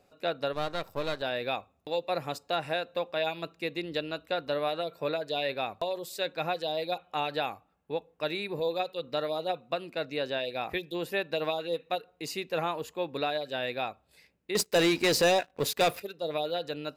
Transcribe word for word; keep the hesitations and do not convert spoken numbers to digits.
का दरवाज़ा खोला जाएगा। लोगों पर हंसता है तो क़यामत के दिन जन्नत का दरवाज़ा खोला जाएगा और उससे कहा जाएगा आजा। वो करीब होगा तो दरवाज़ा बंद कर दिया जाएगा, फिर दूसरे दरवाजे पर इसी तरह उसको बुलाया जाएगा। इस तरीके से उसका फिर दरवाज़ा जन्नत